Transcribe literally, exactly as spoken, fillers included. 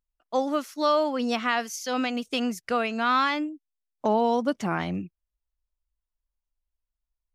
overflow when you have so many things going on? All the time.